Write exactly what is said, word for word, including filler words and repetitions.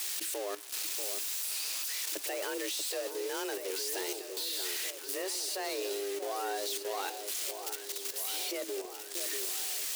before, before, but they understood none of these things. This saying was what? Hidden.